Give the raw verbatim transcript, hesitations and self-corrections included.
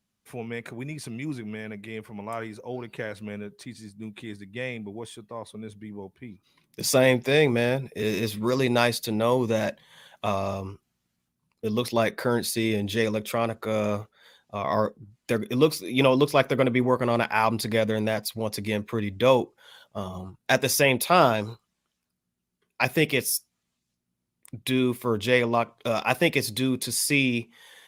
for man, because we need some music, man, again, from a lot of these older cats, man, that teach these new kids the game. But what's your thoughts on this, Bebo P? The same thing, man. It's really nice to know that um, it looks like Currency and Jay Electronica are there. It looks, you know, it looks like they're going to be working on an album together, and that's once again pretty dope. Um, at the same time, I think it's due for Jay. Uh, I think it's due to see